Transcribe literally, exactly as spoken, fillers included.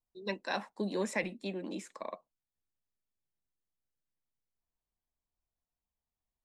なんか副業されてるんですか？